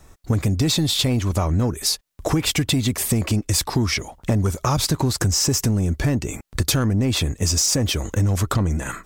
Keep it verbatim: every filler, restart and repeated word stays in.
When conditions change without notice, quick strategic thinking is crucial, and with obstacles consistently impending, determination is essential in overcoming them.